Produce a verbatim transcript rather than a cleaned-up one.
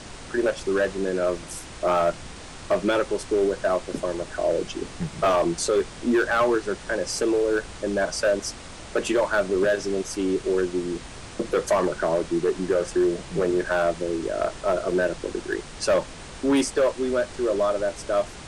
pretty much the regimen of uh, of medical school without the pharmacology. Mm-hmm. Um, so your hours are kind of similar in that sense, but you don't have the residency or the the pharmacology that you go through when you have a uh, a medical degree. So we still we went through a lot of that stuff.